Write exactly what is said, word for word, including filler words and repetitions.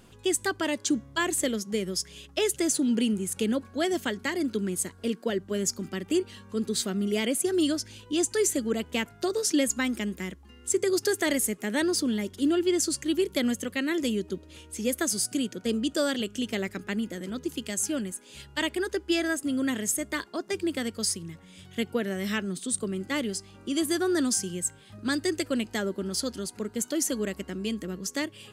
que está para chuparse los dedos. Este es un brindis que no puede faltar en tu mesa, el cual puedes compartir con tus familiares y amigos, y estoy segura que a todos les va a encantar. Si te gustó esta receta, danos un like y no olvides suscribirte a nuestro canal de YouTube. Si ya estás suscrito, te invito a darle clic a la campanita de notificaciones para que no te pierdas ninguna receta o técnica de cocina. Recuerda dejarnos tus comentarios y desde dónde nos sigues. Mantente conectado con nosotros porque estoy segura que también te va a gustar